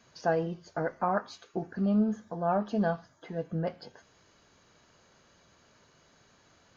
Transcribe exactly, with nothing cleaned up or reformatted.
sides are arched openings large enough to admit